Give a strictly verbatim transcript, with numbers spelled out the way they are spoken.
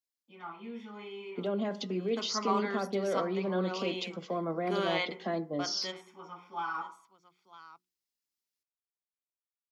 You know, usually you don't have to be rich, skinny, popular, or even own a cape really to perform a random good, act of kindness. But this was a flop.